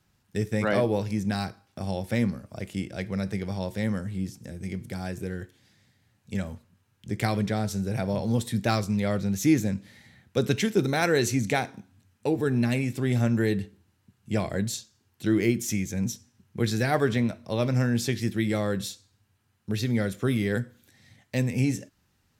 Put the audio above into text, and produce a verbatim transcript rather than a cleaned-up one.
They think, right. oh, well, he's not a Hall of Famer. Like he, like when I think of a Hall of Famer, he's, I think of guys that are, you know, the Calvin Johnsons that have almost two thousand yards in a season. But the truth of the matter is he's got over nine thousand three hundred yards through eight seasons, which is averaging one thousand one hundred sixty-three yards, receiving yards per year. And he's